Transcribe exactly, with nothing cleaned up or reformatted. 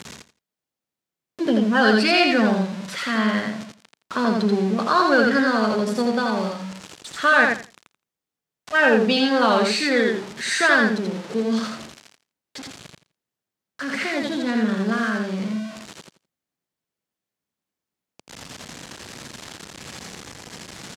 嗯，还有这种菜，哦，读哦，我有看到了，我搜到了，哈尔哈尔滨老式涮肚锅，啊，看着确实还蛮辣的耶。